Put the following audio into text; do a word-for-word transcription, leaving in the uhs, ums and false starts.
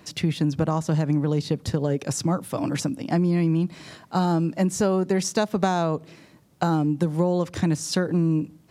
institutions, but also having a relationship to like a smartphone or something. I mean, you know what I mean? Um, and so there's stuff about um, the role of kind of certain